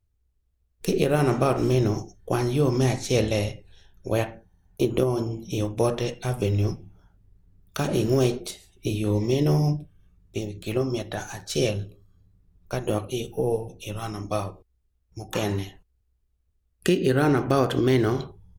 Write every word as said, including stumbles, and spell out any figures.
Ki i roundabout meno kwan yo me acel-le wek idony i Obote avenue ka ingwec i yo meno pi kilomita acel ka dok i o i roundabout mukene. Ki i roundabout meno